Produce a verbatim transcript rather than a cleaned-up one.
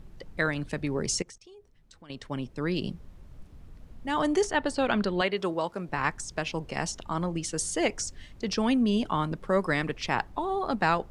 airing February sixteenth, twenty twenty-three. Now, in this episode, I'm delighted to welcome back special guest Annalisa Six to join me on the program to chat all about